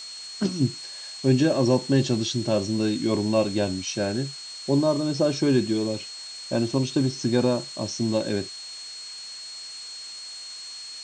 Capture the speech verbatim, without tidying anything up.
Önce azaltmaya çalışın tarzında yorumlar gelmiş yani. Onlar da mesela şöyle diyorlar. Yani sonuçta bir sigara aslında evet